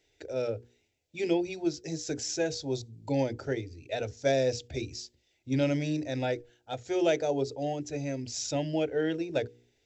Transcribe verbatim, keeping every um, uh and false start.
uh, you know, he was his success was going crazy at a fast pace. You know what I mean? And like I feel like I was on to him somewhat early. Like